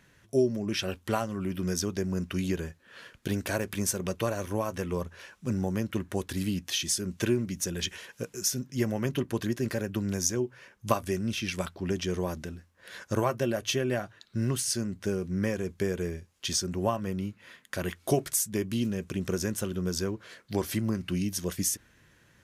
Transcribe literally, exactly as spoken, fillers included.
omului și al planului lui Dumnezeu de mântuire, prin care, prin sărbătoarea roadelor, în momentul potrivit, și sunt trâmbițele, și, uh, sunt, e momentul potrivit în care Dumnezeu va veni și își va culege roadele. Roadele acelea nu sunt uh, mere, pere, ci sunt oamenii care, copți de bine prin prezența lui Dumnezeu, vor fi mântuiți, vor fi